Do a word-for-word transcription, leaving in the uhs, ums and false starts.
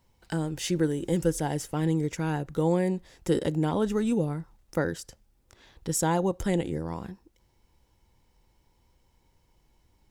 Um, she really emphasized finding your tribe, going to acknowledge where you are first, decide what planet you're on.